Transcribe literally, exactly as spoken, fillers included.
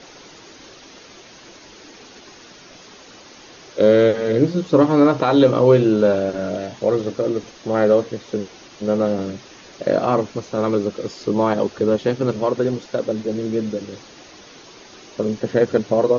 آه، نفسي بصراحة إن أنا أتعلم أول آه، حوار الذكاء الاصطناعي دوت نفسي إن أنا آه، أعرف مثلا أعمل ذكاء اصطناعي أو كده. شايف إن الحوار ده ليه مستقبل جميل جدا يعني. طب أنت شايف الحوار ده